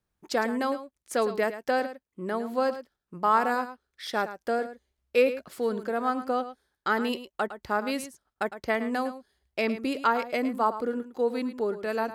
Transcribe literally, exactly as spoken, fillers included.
च्याण्णव चवद्यात्तर णव्वद बारा शात्तर एक फोन क्रमांक आनी अठ्ठावीस अठ्ठ्याण्णव एमपीआयएन वापरून कोविन पोर्टलांत